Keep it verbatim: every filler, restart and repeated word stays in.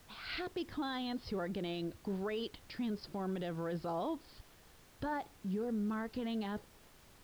happy clients who are getting great transformative results, but your marketing